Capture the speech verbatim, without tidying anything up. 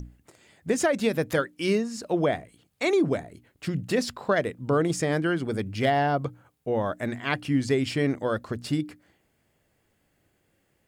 This idea that there is a way, any way, to discredit Bernie Sanders with a jab or an accusation or a critique,